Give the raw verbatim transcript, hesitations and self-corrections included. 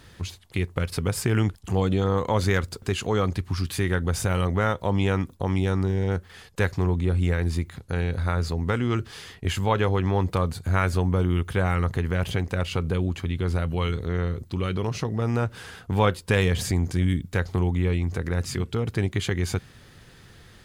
most két perce beszélünk, hogy azért és olyan típusú cégekbe szállnak be, amilyen, amilyen technológia hiányzik házon belül, és vagy, ahogy mondtad, házon belül kreálnak egy versenytársat, de úgy, hogy igazából tulajdonosok benne, vagy teljes szintű technológiai integráció történik, és egész